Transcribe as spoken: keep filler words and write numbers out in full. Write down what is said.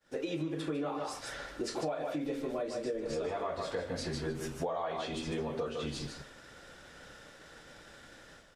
But even between us, there's quite a few different ways of doing it. So we have our discrepancies with what I choose to do and what Dodge chooses.